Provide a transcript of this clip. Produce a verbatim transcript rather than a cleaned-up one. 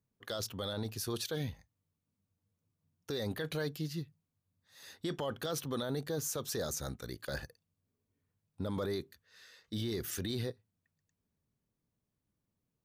Podcast بنانے کی سوچ رہے ہیں تو اینکر ٹرائی کیجیے۔ یہ پوڈکاسٹ بنانے کا سب سے آسان طریقہ ہے۔ نمبر ایک، یہ فری ہے۔